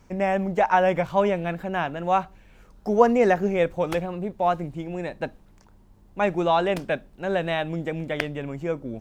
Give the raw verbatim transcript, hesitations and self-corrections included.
แนนมึงจะอะไรกับเขาอย่างนั้นขนาดนั้นวะกูว่านี่แหละคือเหตุผลเลยทำไมพี่ปอถึงทิ้งมึงเนี่ยแต่ไม่กูล้อเล่นแต่นั่นแหละแนนมึงจะมึงใจเย็นๆมึงเชื่อกู